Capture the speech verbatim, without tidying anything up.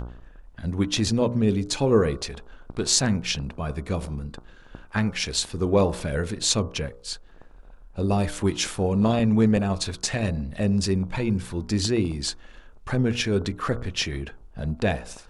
and which is not merely tolerated but sanctioned by the government, anxious for the welfare of its subjects. A life which for nine women out of ten ends in painful disease, premature decrepitude and death.